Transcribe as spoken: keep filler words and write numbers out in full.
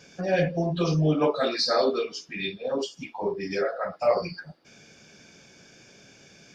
en puntos muy localizados de los Pirineos y Cordillera Cantábrica.